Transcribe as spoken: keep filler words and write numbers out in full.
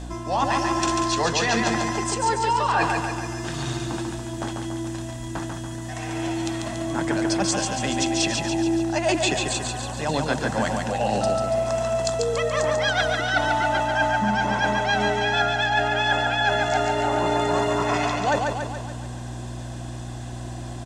Why? It's your gym. It's your dog. I'm not gonna touch that baby chimp. I hate chimps. They all look like they're going bald. What?